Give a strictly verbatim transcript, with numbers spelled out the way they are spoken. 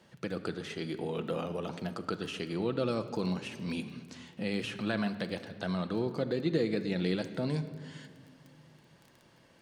például a közösségi oldal, valakinek a közösségi oldala, akkor most mi? És lementegethettem el a dolgokat, de egy ideig ez ilyen lélektani,